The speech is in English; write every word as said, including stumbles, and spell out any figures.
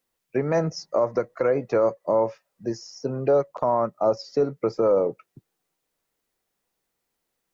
Remains of the crater of this cinder cone are still preserved.